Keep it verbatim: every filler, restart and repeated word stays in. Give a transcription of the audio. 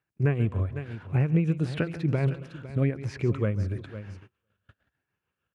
Nay, boy, I have neither the strength to bound, nor yet the skill to aim with it.